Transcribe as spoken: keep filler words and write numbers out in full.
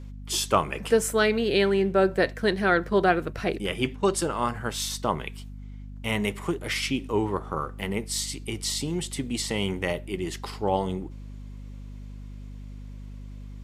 stomach. The slimy alien bug that Clint Howard pulled out of the pipe. Yeah, he puts it on her stomach, and they put a sheet over her, and it's it seems to be saying that it is crawling